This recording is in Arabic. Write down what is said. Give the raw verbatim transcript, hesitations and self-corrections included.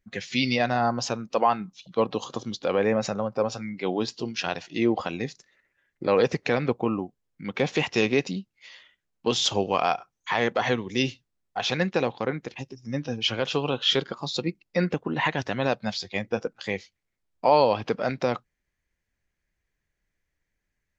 مكفيني انا مثلا. طبعا في برضه خطط مستقبليه، مثلا لو انت مثلا اتجوزت ومش عارف ايه وخلفت، لو لقيت الكلام ده كله مكفي احتياجاتي، بص هو هيبقى حلو ليه. عشان انت لو قارنت في حته ان انت شغال شغلك في شركه خاصه بيك، انت كل حاجه هتعملها بنفسك، يعني انت هتبقى خايف. اه هتبقى انت.